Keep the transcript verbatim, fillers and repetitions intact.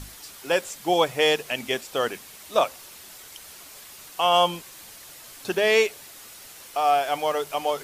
let's go ahead and get started. Look, um, today uh, I'm gonna I'm gonna